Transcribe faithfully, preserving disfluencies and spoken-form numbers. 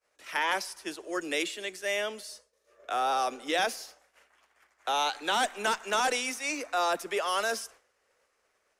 passed his ordination exams. Um, yes, uh, not, not, not easy, uh, to be honest.